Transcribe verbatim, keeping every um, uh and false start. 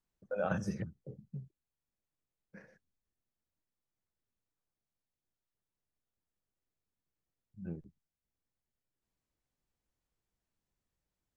味が。うん。